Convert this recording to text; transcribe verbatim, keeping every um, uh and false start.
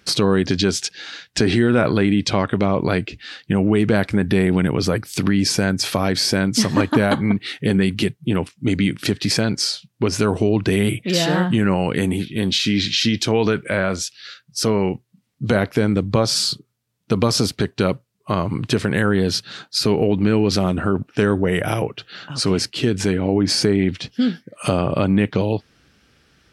story to just to hear that lady talk about, like, you know, way back in the day when it was like three cents, five cents, something like that. And, and they'd get, you know, maybe fifty cents was their whole day, yeah. you know, and he, and she, she told it as, so back then the bus, the buses picked up um, different areas. So Old Mill was on her, their way out. Okay. So as kids, they always saved hmm. uh, a nickel